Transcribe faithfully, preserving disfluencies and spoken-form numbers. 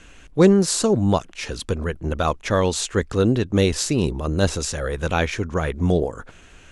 When so much has been written about Charles Strickland, it may seem unnecessary that I should write more.